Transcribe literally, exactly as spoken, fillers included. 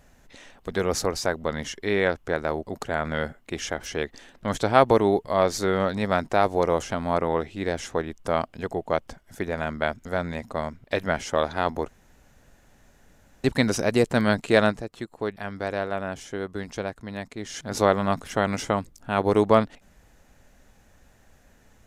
vagy Oroszországban is él, például ukrán kisebbség. Na most a háború az nyilván távolról sem arról híres, hogy itt a jogokat figyelembe vennék a egymással háború. Egyébként az egyértelműen kijelenthetjük, hogy emberellenes bűncselekmények is zajlanak sajnos a háborúban.